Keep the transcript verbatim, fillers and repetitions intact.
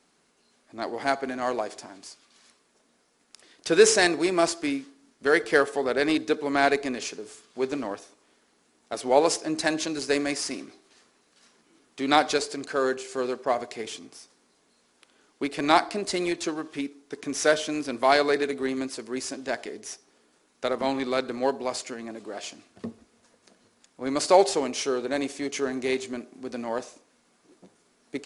And that will happen in our lifetimes. To this end, we must be very careful that any diplomatic initiative with the North, as well as intentioned as they may seem, do not just encourage further provocations. We cannot continue to repeat the concessions and violated agreements of recent decades that have only led to more blustering and aggression. We must also ensure that any future engagement with the North